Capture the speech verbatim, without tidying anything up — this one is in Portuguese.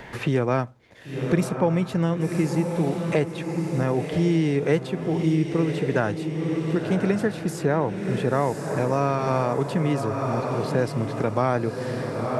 Fia lá, principalmente no, no quesito ético, né? O que ético e produtividade, porque a inteligência artificial, em geral, ela otimiza muito processo, muito trabalho,